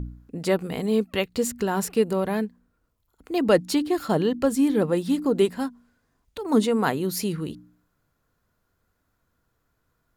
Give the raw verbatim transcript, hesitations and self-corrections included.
जब मैंने practice class के दौरान अपने बच्चे के खलल पजीर रवैये को देखा तो मुझे मायूसी हुई।